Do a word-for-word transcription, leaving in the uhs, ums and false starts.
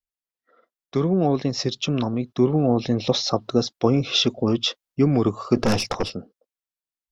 Дөрвөн уулын сэржим номыг дөрвөн уулын лус савдагаас буян хишиг гуйж юм өргөхөд айлтгуулна.